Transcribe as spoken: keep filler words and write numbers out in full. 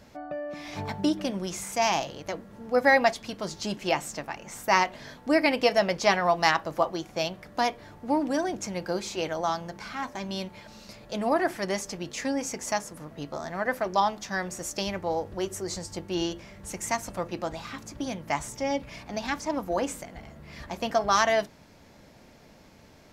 At Beacon, we say that we're very much people's G P S device, that we're going to give them a general map of what we think, but we're willing to negotiate along the path. I mean, in order for this to be truly successful for people, in order for long-term sustainable weight solutions to be successful for people, they have to be invested and they have to have a voice in it. I think a lot of